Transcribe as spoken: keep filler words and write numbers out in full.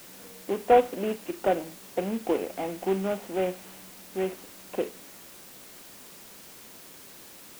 Lotus Leaf Chicken, Peng Kueh, and goodness race race cake.